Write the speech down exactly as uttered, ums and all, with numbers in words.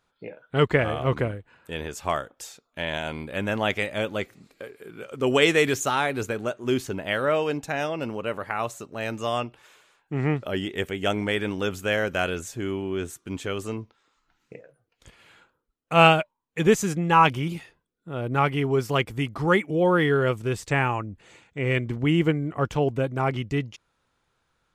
Yeah. Okay. Um, okay. In his heart, and and then like uh, like uh, the way they decide is they let loose an arrow in town, and whatever house it lands on, mm-hmm. uh, if a young maiden lives there, that is who has been chosen. Yeah. Uh, this is Nagi. Uh, Nagi was like the great warrior of this town, and we even are told that Nagi did